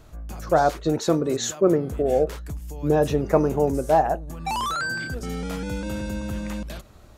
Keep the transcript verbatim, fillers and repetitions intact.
trapped in somebody's swimming pool. Imagine coming home to that.